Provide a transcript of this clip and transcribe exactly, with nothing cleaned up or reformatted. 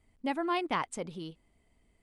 "Never mind that," said he.